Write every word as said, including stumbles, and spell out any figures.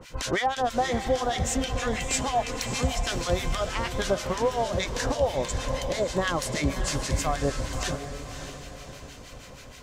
Rihanna may have worn a see-through top recently, but after the furore it caused, it now seems to have decided to